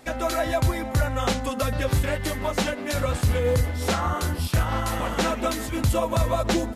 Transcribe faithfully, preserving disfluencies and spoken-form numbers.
которая выбрана, туда, где встретим последний рассвет. Под градом свинцового губ